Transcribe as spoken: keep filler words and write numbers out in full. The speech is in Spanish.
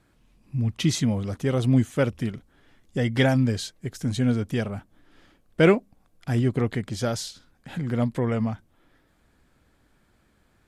muchísimos. La tierra es muy fértil y hay grandes extensiones de tierra. Pero ahí yo creo que quizás el gran problema